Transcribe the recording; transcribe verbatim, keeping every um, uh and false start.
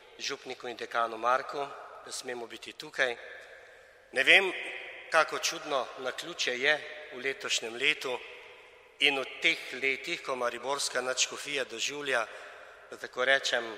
župniku in dekanu Marku, da smemo biti tukaj. Ne vem, kako čudno naključje je v letošnjem letu in v teh letih, ko mariborska nadškofija doživlja, da tako rečem,